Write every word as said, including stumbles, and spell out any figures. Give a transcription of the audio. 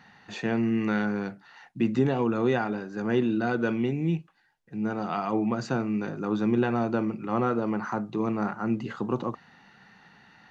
عشان آه، بيديني أولوية على زمايلي اللي أقدم مني. إن أنا أو مثلا لو زميلي أنا أقدم، لو أنا أقدم من حد وأنا عندي خبرات أكتر